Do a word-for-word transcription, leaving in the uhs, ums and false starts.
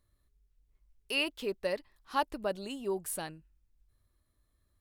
ਇਹ ਖੇਤਰ ਹੱਥਬਦਲੀ ਯੋਗ ਸਨ।